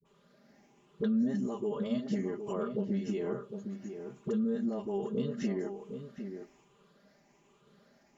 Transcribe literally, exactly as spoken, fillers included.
The mid-level anterior part will be here. The mid-level inferior